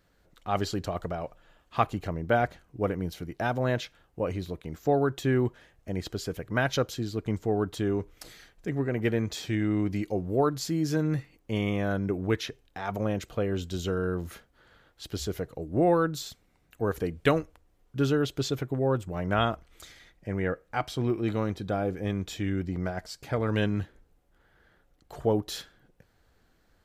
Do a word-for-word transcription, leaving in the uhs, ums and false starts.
Obviously talk about hockey coming back, what it means for the Avalanche, what he's looking forward to, any specific matchups he's looking forward to. I think we're going to get into the award season and which Avalanche players deserve specific awards, or if they don't deserve specific awards, why not? And we are absolutely going to dive into the Max Kellerman quote.